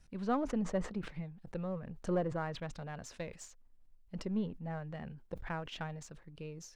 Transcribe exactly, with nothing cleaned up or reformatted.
It was almost a necessity for him, at the moment, to let his eyes rest on Anna's face, and to meet, now and then, the proud shyness of her gaze.